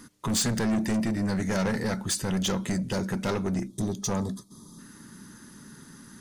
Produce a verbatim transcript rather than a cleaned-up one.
consente agli utenti di navigare e acquistare giochi dal catalogo di Electronic